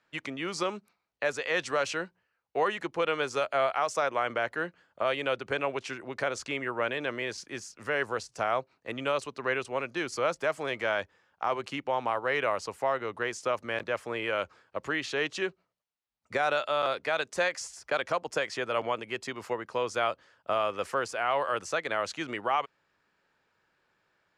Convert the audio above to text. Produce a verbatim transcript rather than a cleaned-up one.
You can use him as an edge rusher, or you could put him as an outside linebacker, uh, you know, depending on what, you're, what kind of scheme you're running. I mean, it's, it's very versatile, and you know that's what the Raiders want to do. So that's definitely a guy I would keep on my radar. So, Fargo, great stuff, man. Definitely uh, appreciate you. Got a uh, got a text, got a couple texts here that I wanted to get to before we close out uh, the first hour, or the second hour, excuse me. Rob.